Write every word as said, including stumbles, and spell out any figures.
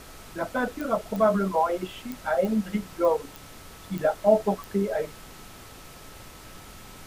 La peinture a probablement échu à Hendrik Gauss, qui l'a emportée à Issy.